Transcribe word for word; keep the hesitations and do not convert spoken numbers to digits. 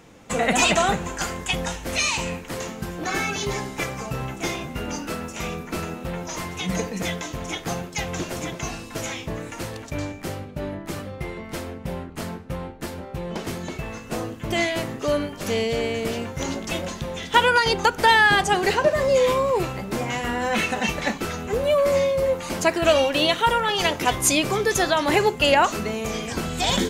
한번 꿈틀꿈틀 하루랑이 떴다. 자, 우리 하루랑이요. 안녕. 안녕. 자, 그럼 우리 하루랑이랑 같이 꿈틀 체조 한번 해볼게요. 네.